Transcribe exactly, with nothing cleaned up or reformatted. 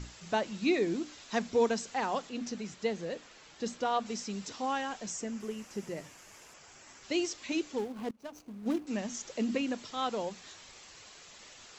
But you have brought us out into this desert to starve this entire assembly to death. These people had just witnessed and been a part of